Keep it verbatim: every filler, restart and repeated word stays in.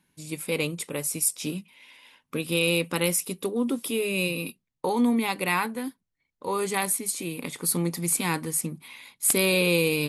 de diferente pra assistir, porque parece que tudo que ou não me agrada ou eu já assisti. Acho que eu sou muito viciada, assim.